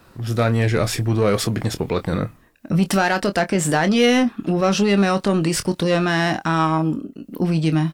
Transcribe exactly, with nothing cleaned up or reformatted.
zdanie, že asi budú aj osobitne spoplatnené. Vytvára to také zdanie, uvažujeme o tom, diskutujeme a uvidíme.